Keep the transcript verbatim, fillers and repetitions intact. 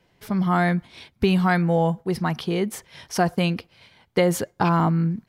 from home, be home more with my kids. So I think there's um,